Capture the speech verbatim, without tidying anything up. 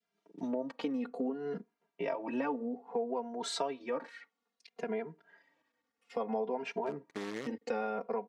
ممكن يكون أو لو هو مسير تمام فالموضوع مش مهم. انت رب